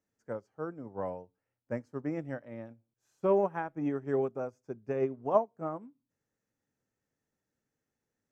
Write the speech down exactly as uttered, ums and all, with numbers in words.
discuss her new role. Thanks for being here, Ann. So happy you're here with us today. Welcome.